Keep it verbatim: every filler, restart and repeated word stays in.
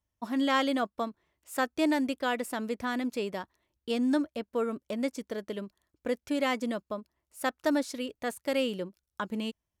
മോഹൻലാലിനൊപ്പം സത്യൻ അന്തിക്കാട് സംവിധാനം ചെയ്ത എന്നും എപ്പോഴും എന്ന ചിത്രത്തിലും പൃഥ്വിരാജിനൊപ്പം സപ്തമശ്രീ തസ്കരയിലും അഭിനയിച്ചു.